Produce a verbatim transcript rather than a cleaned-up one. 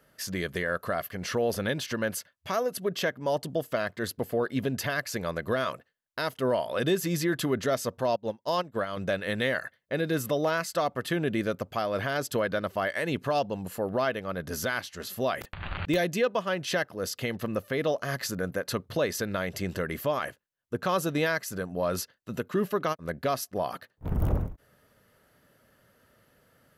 Complexity of the aircraft controls and instruments, pilots would check multiple factors before even taxiing on the ground. After all, it is easier to address a problem on ground than in air, and it is the last opportunity that the pilot has to identify any problem before riding on a disastrous flight. The idea behind checklists came from the fatal accident that took place in nineteen thirty-five. The cause of the accident was that the crew forgot the gust lock.